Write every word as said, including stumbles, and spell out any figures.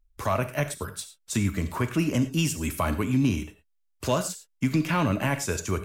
product experts, so you can quickly and easily find what you need. Plus, you can count on access to a